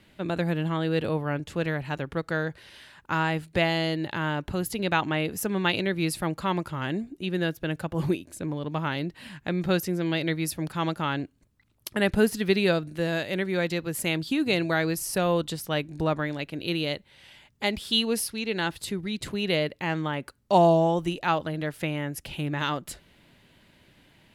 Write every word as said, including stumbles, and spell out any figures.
Motherhood in Hollywood over on Twitter at Heather Brooker. I've been uh, posting about my some of my interviews from Comic-Con, even though it's been a couple of weeks. I'm a little behind. I've been posting some of my interviews from Comic-Con. And I posted a video of the interview I did with Sam Hugan where I was so just like blubbering like an idiot. And he was sweet enough to retweet it, and like all the Outlander fans came out.